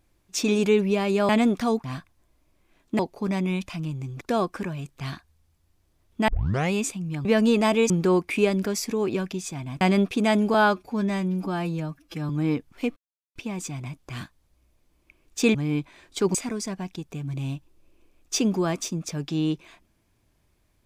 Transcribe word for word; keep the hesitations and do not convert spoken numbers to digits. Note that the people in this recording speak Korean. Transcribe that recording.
진리를 위하여 나는 더욱 너 고난을 당했는가 또 그러했다. 나의 생명병이 나를 도 귀한 것으로 여기지 않았다. 나는 비난과 고난과 역경을 회피하지 않았다. 질문을 조금 사로잡았기 때문에 친구와 친척이